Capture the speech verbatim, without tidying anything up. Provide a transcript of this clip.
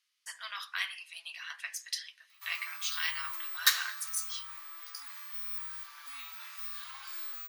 sind nur noch einige wenige Handwerksbetriebe wie Bäcker, Schreiner oder Maler ansässig.